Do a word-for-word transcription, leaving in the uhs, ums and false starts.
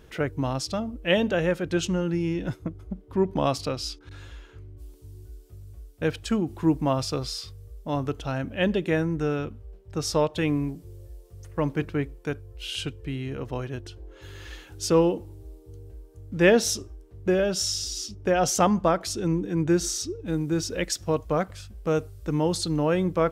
track master, and I have additionally group masters. I have two group masters all the time, and again the the sorting from Bitwig that should be avoided. So there's there's there are some bugs in in this in this export bug, but the most annoying bug